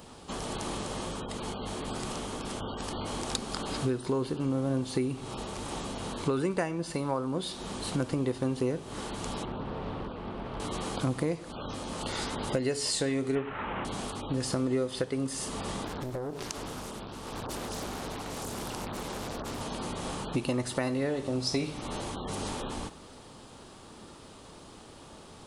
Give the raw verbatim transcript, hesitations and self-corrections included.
We'll close it and see. Closing time is same almost, it's nothing difference here. Okay, I'll just show you grip, the summary of settings. We can expand here, you can see